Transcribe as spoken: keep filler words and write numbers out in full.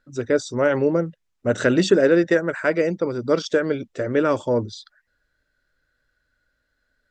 الذكاء الصناعي عموما ما تخليش الأداة دي تعمل حاجة انت ما تقدرش تعمل تعملها خالص.